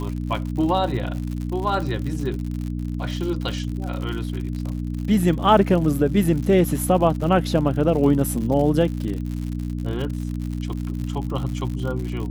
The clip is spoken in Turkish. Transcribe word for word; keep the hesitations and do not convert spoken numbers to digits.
Bak bu var ya, bu var ya bizi aşırı taşır ya, öyle söyleyeyim sana. Bizim arkamızda bizim tesis sabahtan akşama kadar oynasın, ne olacak ki? Evet, çok çok rahat, çok güzel bir şey oldu.